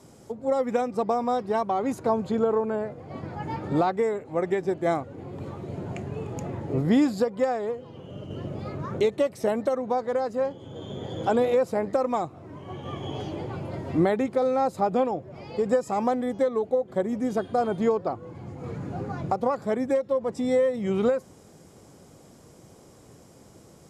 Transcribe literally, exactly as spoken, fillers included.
પૂરા વિધાનસભામાં જ્યાં બાવીસ કાઉન્સિલરોને લાગે વળગે છે ત્યાં વીસ જગ્યાએ એક એક સેન્ટર ઊભા કર્યા છે અને એ સેન્ટરમાં મેડિકલના સાધનો કે જે સામાન્ય રીતે લોકો ખરીદી શકતા નથી હોતા અથવા ખરીદે તો પછી એ યુઝલેસ